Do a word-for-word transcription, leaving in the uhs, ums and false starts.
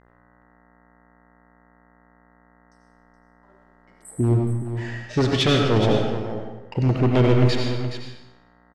¿Se escucha de todo? Como que una remix.